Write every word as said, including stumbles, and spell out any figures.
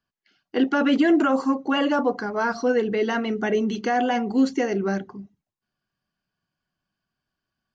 El pabellón rojo cuelga boca abajo del velamen para indicar la angustia del barco.